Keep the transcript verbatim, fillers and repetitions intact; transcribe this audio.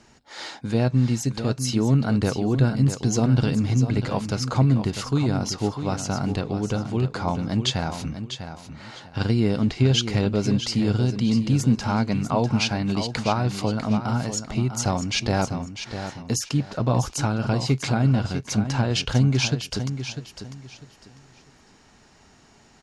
Werden die Situation an der Oder insbesondere im Hinblick auf das kommende Frühjahrshochwasser an der Oder wohl kaum entschärfen. Rehe und Hirschkälber sind Tiere, die in diesen Tagen augenscheinlich qualvoll am A S P-Zaun sterben. Es gibt aber auch zahlreiche kleinere, zum Teil streng geschützte